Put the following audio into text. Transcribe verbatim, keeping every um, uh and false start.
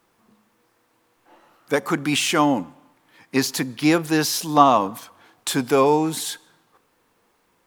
that could be shown is to give this love to those